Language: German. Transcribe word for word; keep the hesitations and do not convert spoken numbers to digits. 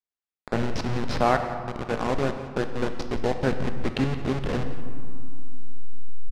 Können Sie mir sagen, wie Ihre Arbeitszeit letzte Woche mit Beginn und Ende?